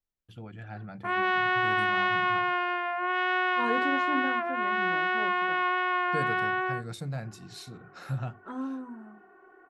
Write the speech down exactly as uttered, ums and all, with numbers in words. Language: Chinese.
其实我觉得还是蛮推荐的，这个地方很漂亮。哦，尤其是圣诞氛围很浓厚，是吧？对对对，还有个圣诞集市，哈哈。啊，